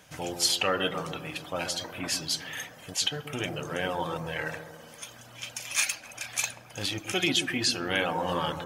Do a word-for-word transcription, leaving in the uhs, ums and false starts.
bolts started onto these plastic pieces, you can start putting the rail on there. As you put each piece of rail on,